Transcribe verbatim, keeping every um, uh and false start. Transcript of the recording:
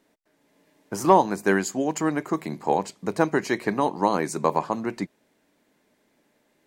As long as there is water in a cooking pot, the temperature cannot rise above one hundred degrees.